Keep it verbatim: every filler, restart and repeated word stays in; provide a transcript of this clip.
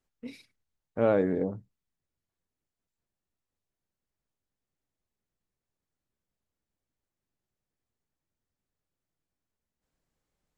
Ay, Dios.